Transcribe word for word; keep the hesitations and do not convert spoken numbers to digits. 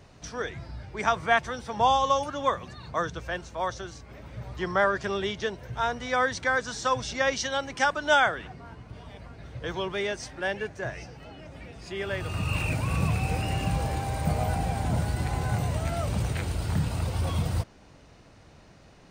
Three, we have veterans from all over the world. Irish Defence Forces, the American Legion and the Irish Guards Association and the Cabinari. It will be a splendid day. See you later.